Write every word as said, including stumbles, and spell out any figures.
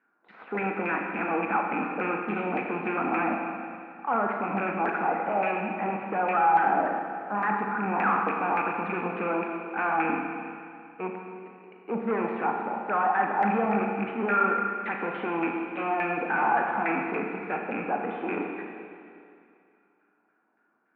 Creating that camera without being overheating like we do on my R X one hundred Mark five A, and so uh, I have to clean my office. My office is really joint. Um, it's it's very stressful. So I, I've, I'm dealing with computer tech issues and uh, trying to, to set things up issues.